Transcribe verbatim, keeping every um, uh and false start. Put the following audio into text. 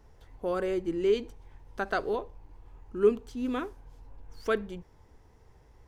horeji leydi tataɓo lomtima fodde